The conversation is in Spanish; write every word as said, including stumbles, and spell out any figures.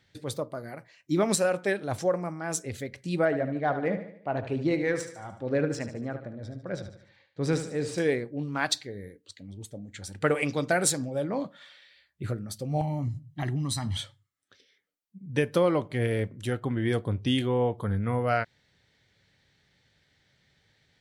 dispuesto a pagar y vamos a darte la forma más efectiva y amigable para que llegues a poder desempeñarte en esa empresa. Entonces es eh, un match que, pues, que nos gusta mucho hacer. Pero encontrar ese modelo, híjole, nos tomó algunos años. De todo lo que yo he convivido contigo, con Enova,